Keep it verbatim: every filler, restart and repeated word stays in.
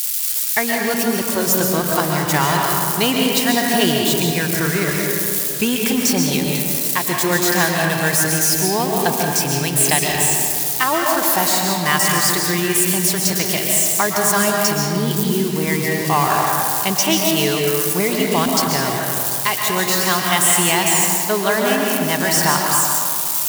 Are you looking to close the book on your job? Maybe turn a page in your career? Be continued at the Georgetown University School of Continuing Studies. Our professional master's degrees and certificates are designed to meet you where you are and take you where you want to go. At Georgetown S C S, the learning never stops.